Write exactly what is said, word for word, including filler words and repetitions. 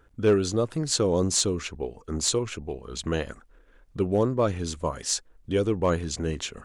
There is nothing so unsociable and sociable as man, the one by his vice, the other by his nature.